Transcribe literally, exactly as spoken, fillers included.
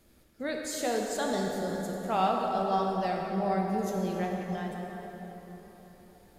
Groups showed some influence of prog along their more usually recognized